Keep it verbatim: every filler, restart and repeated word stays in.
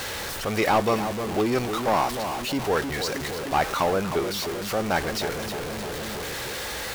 From the album William Croft, Keyboard Music by Colin Booth from Magnitude.